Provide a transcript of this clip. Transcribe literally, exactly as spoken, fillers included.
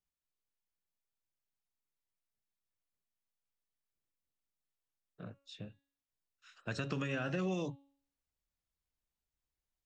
अच्छा। अच्छा, तुम्हें याद है वो